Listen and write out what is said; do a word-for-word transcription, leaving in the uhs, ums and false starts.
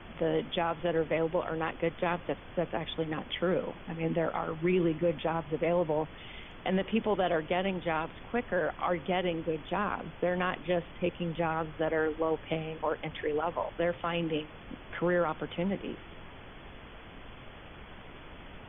the jobs that are available are not good jobs. That's, that's actually not true. I mean, there are really good jobs available, and the people that are getting jobs quicker are getting good jobs. They're not just taking jobs that are low paying or entry level. They're finding career opportunities.